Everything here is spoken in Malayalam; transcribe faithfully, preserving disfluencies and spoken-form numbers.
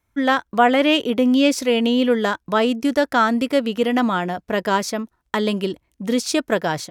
ള്ള വളരെ ഇടുങ്ങിയ ശ്രേണിയിലുള്ള വൈദ്യുതകാന്തിക വികിരണമാണ് പ്രകാശം അല്ലെങ്കിൽ ദൃശ്യപ്രകാശം.